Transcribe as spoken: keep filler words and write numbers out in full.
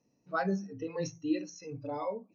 várias, tem uma esteira central